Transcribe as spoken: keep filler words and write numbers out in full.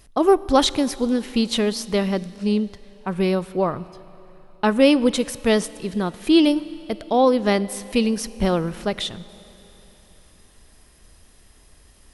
Over Plushkin's wooden features there had gleamed a ray of warmth, a ray which expressed, if not feeling, at all events, feeling's pale reflection.